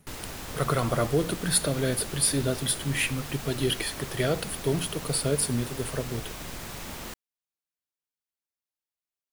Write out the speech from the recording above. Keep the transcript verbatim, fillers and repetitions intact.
Программа работы представляется председательствующим и при поддержке секретариата в том, что касается методов работы.